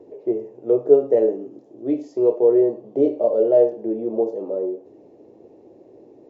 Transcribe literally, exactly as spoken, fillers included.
Okay, local talent. Which Singaporean, dead or alive, do you most admire?